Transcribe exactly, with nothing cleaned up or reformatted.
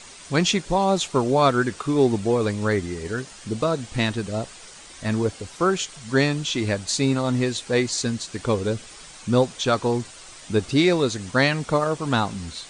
When she paused for water to cool the boiling radiator, the bug panted up, and with the first grin she had seen on his face since Dakota, Milt chuckled, "The teal is a grand car for mountains."